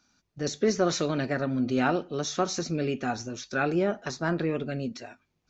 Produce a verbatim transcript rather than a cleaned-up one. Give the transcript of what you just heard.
Després de la Segona Guerra Mundial, les forces militars d'Austràlia es van reorganitzar.